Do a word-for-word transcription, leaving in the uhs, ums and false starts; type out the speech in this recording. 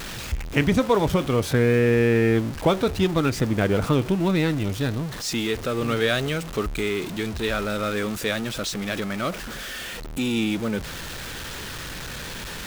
Empiezo por vosotros. Eh, ¿Cuánto tiempo en el seminario? Alejandro, tú nueve años ya, ¿no? Sí, he estado nueve años porque yo entré a la edad de once años al seminario menor. Y bueno,